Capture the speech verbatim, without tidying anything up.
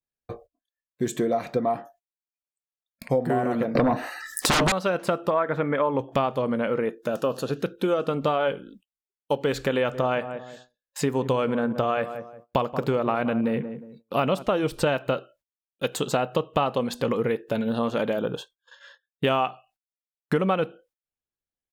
pystyy lähtemään hommaa rakentamaan. Se on vaan se, että sä et ole aikaisemmin ollut päätoiminen yrittäjä. Oot sä sitten työtön tai opiskelija tai sivutoiminen tai palkkatyöläinen, niin ainoastaan just se, että, että sä et ole päätoimisesti ollut yrittäjä, niin se on se edellytys. Ja kyllä mä nyt